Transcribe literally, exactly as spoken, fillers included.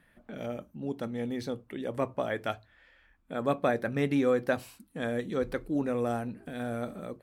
muutamia niin sanottuja vapaita, vapaita medioita, joita kuunnellaan